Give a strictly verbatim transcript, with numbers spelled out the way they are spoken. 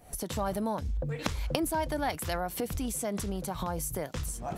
to try them on. Inside the legs, there are fifty centimeter high stilts.